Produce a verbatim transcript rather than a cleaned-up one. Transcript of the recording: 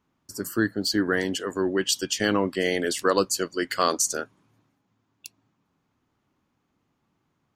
is the frequency range over which the channel gain is relatively constant.